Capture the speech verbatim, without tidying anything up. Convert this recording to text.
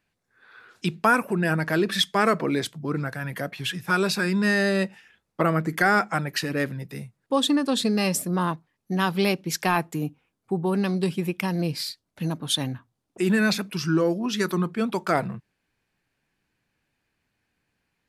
Υπάρχουν ανακαλύψεις πάρα πολλές που μπορεί να κάνει κάποιος. Η θάλασσα είναι πραγματικά ανεξερεύνητη. Πώς είναι το συναίσθημα να βλέπεις κάτι που μπορεί να μην το έχει δει κανείς πριν από σένα? Είναι ένας από τους λόγους για τον οποίο το κάνουν.